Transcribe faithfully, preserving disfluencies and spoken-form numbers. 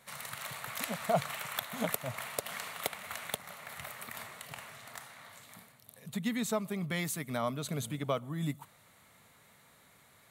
To give you something basic now, I'm just going to speak about really